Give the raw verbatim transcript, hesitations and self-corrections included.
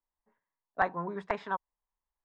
like when we were stationed